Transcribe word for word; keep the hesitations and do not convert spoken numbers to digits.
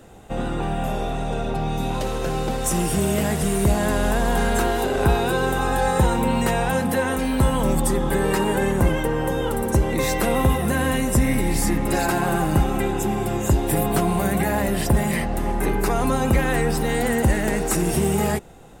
Ты помогаешь мне, ты помогаешь мне.